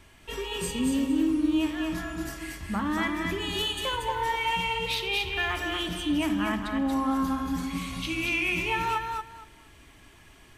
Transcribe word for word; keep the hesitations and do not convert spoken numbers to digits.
新娘满地蔷薇是她的嫁妆，只要